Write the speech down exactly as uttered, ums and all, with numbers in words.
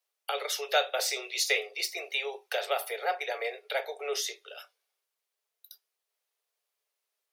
El resultat va ser un disseny distintiu que es va fer ràpidament recognoscible.